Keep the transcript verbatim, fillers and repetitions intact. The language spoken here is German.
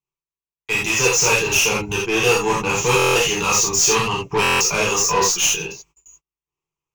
In dieser Zeit entstandene Bilder wurden erfolgreich in Asunción und Buenos Aires ausgestellt.